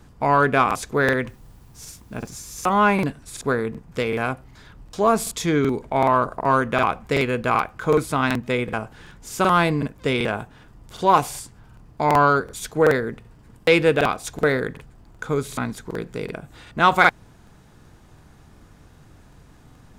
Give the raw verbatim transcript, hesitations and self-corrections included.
r dot squared, that's sine squared theta, plus two r r dot theta dot cosine theta sine theta, plus r squared theta dot squared cosine squared theta. Now if I